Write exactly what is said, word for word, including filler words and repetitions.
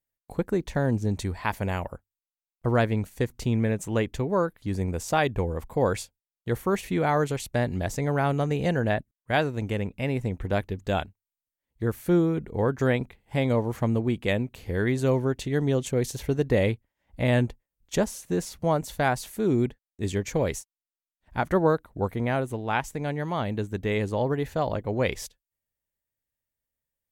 quickly turns into half an hour. Arriving fifteen minutes late to work, using the side door of course, your first few hours are spent messing around on the internet rather than getting anything productive done. Your food or drink hangover from the weekend carries over to your meal choices for the day, and just this once fast food is your choice. After work, working out is the last thing on your mind as the day has already felt like a waste.